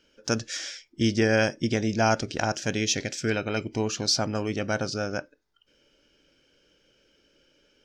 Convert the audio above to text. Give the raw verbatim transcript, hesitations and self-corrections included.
Tehát így, igen, így látok átfedéseket, főleg a legutolsó számnál, ugyebár az